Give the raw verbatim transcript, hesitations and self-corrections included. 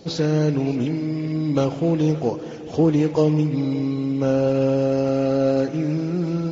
الإنسان مما خلق خلق من ماء